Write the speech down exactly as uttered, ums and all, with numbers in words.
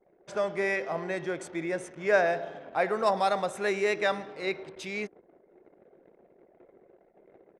समझता हूँ कि हमने जो एक्सपीरियंस किया है, आई डोंट नो, हमारा मसला ये है कि हम एक चीज़